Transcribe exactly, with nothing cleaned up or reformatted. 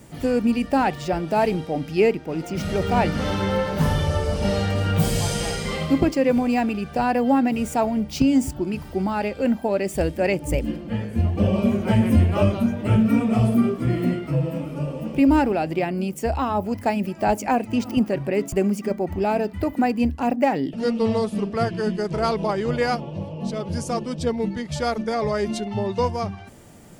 militari, jandarmi, pompieri, polițiști locali. După ceremonia militară, oamenii s-au încins cu mic cu mare în hore săltărețe. Primarul Adrian Niță a avut ca invitați artiști interpreți de muzică populară tocmai din Ardeal. Gândul nostru pleacă către Alba Iulia și am zis să aducem un pic și Ardealul aici în Moldova.